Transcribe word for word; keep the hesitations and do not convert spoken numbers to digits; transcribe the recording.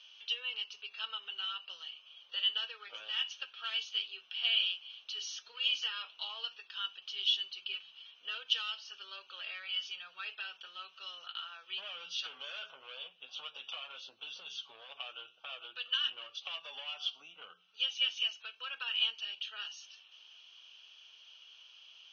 doing it to become a monopoly. That, in other words, right. that's the price that you pay to squeeze out all of the competition, to give no jobs to the local areas, you know, wipe out the local uh, retail Well, it's shops. The American way. It's what they taught us in business school, how to, how to but not, you know, it's called the lost leader. Yes, yes, yes, but what about antitrust?